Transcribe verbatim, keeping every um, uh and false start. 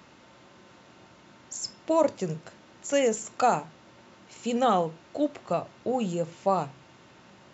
спортинг цска финал кубка уефа